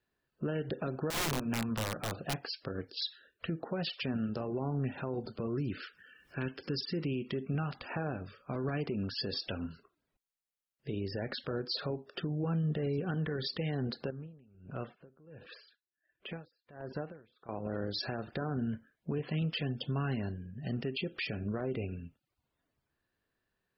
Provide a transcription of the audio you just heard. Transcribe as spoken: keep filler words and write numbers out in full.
led a growing number of experts to question the long-held belief that the city did not have a writing system. These experts hope to one day understand the meaning of the glyphs, just as other scholars have done with ancient Mayan and Egyptian writing.